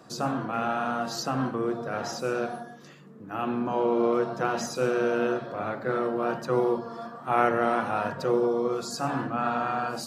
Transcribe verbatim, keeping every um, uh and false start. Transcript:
Samma Sambuddhassa. Namo tassa bhagavato arahato samma